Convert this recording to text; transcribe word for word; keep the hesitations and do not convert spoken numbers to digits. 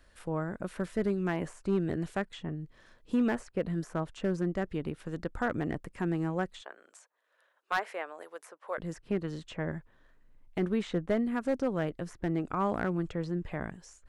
For, of forfeiting my esteem and affection, he must get himself chosen deputy for the department at the coming elections. My family would support his candidature, and we should then have the delight of spending all our winters in Paris.